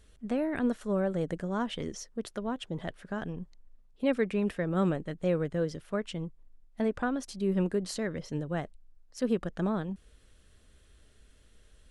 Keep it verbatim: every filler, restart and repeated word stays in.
There on the floor lay the galoshes, which the watchman had forgotten. He never dreamed for a moment that they were those of Fortune, and they promised to do him good service in the wet, so he put them on.